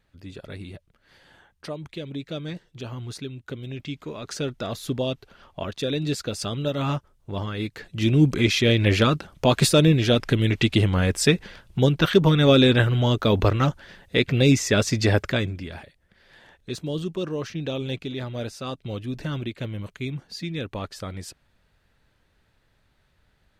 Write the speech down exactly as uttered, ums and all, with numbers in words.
दी जा रही है। ट्रंप के अमेरिका में जहां मुस्लिम कम्युनिटी को अक्सर तासुबात और चैलेंजेस का सामना रहा, वहां एक जनूब एशियाई निजात पाकिस्तानी निजात कम्युनिटी की हिमायत से मुंतखब होने वाले रहनुमा का उभरना एक नई सियासी जहत का इंदिया है। इस मौजू पर रोशनी डालने के लिए हमारे साथ मौजूद हैं अमेरिका में मुकीम सीनियर पाकिस्तानी